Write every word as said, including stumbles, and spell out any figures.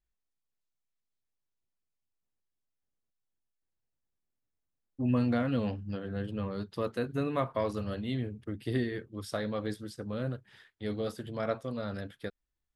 O mangá não, na verdade não. Eu tô até dando uma pausa no anime, porque eu saio uma vez por semana e eu gosto de maratonar, né? Porque